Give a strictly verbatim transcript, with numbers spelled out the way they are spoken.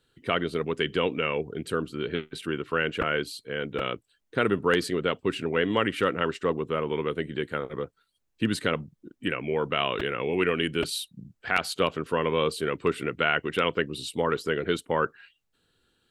cognizant of what they don't know in terms of the history of the franchise and uh, kind of embracing without pushing away. Marty Schottenheimer struggled with that a little bit. I think he did kind of a, he was kind of, you know, more about, you know, well, we don't need this past stuff in front of us, you know, pushing it back, which I don't think was the smartest thing on his part.